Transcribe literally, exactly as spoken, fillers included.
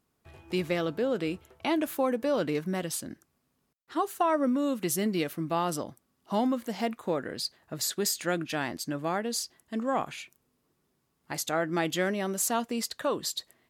The availability and affordability of medicine. How far removed is India from Basel, home of the headquarters of Swiss drug giants Novartis and Roche? I started my journey on the southeast coast,